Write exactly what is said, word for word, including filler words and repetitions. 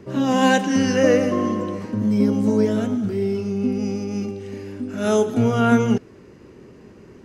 hát lên niềm vui an bình hào quang.